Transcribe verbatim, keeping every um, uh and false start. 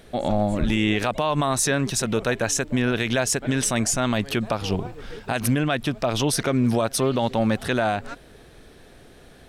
On, les rapports mentionnent que ça doit être à sept mille, réglé à sept mille cinq cents mètres cubes par jour. À dix mille mètres cubes par jour, c'est comme une voiture dont on mettrait la...